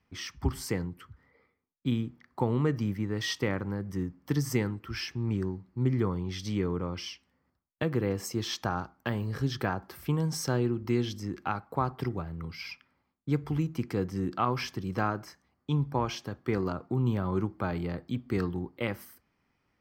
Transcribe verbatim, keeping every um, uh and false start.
por cento e com uma dívida externa de trezentos mil milhões de euros. A Grécia está em resgate financeiro desde há quatro anos e a política de austeridade imposta pela União Europeia e pelo F